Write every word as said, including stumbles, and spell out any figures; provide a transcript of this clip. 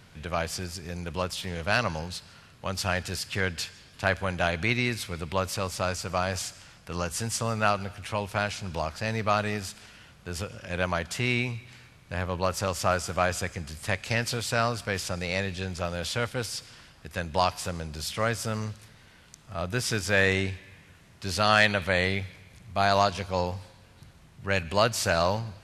devices in the bloodstream of animals. One scientist cured type one diabetes with a blood cell size device that lets insulin out in a controlled fashion, blocks antibodies. There's a, at M I T, they have a blood cell size device that can detect cancer cells based on the antigens on their surface. It then blocks them and destroys them. Uh, this is a design of a biological red blood cell